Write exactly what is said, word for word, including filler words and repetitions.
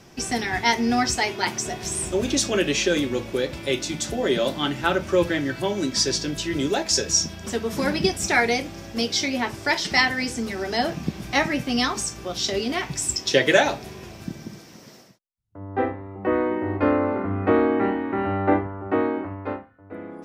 Center at Northside Lexus. And we just wanted to show you real quick a tutorial on how to program your HomeLink system to your new Lexus. So before we get started, make sure you have fresh batteries in your remote. Everything else we'll show you next. Check it out.